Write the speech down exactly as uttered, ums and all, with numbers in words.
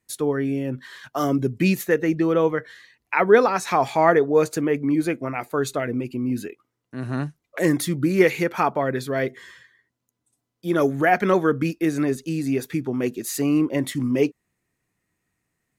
story in, um, the beats that they do it over. I realized how hard it was to make music when I first started making music. Mm-hmm. And to be a hip hop artist, right? You know, rapping over a beat isn't as easy as people make it seem. And to make